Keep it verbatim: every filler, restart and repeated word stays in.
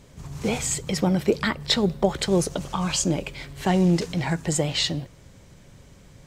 This is one of the actual bottles of arsenic found in her possession.